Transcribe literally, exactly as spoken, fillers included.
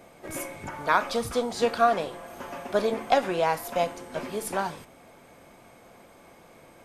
not just in Zircane, but in every aspect of his life.